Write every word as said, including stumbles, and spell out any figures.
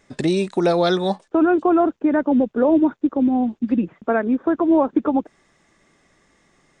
matrícula o algo? Solo el color que era como plomo, así como gris. Para mí fue como así como